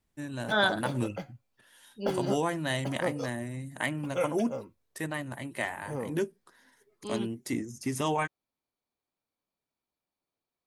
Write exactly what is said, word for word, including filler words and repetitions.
nên là tầm Ờ. năm người. Có Ừ. bố anh này, mẹ anh này, anh là con út, trên anh là anh cả, anh Đức, Ừ. còn chị chị dâu anh